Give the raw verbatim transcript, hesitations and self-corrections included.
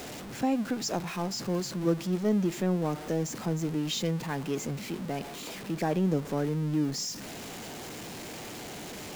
Five groups of households were given different water conservation targets and feedback regarding the volume used.